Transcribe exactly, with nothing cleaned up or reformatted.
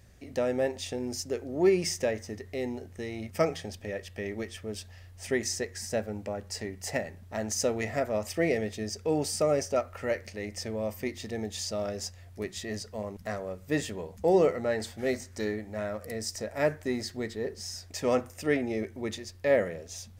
dimensions that we stated in the functions P H P, which was three sixty-seven by two ten. And so we have our three images all sized up correctly to our featured image size, which is on our visual. All that remains for me to do now is to add these widgets to our three new widgets areas.